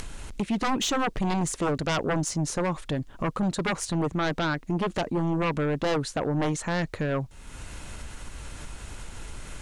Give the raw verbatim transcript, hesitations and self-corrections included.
If you don't show up in Innisfield about once in so often, I'll come to Boston with my bag and give that young robber a dose that will make his hair curl.